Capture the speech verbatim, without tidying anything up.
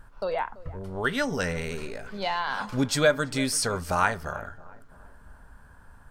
So yeah. Really? Yeah. Would you ever do Survivor?